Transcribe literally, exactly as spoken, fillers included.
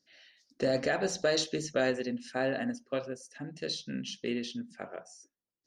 Da gab es beispielsweise den Fall eines protestantischen schwedischen Pfarrers.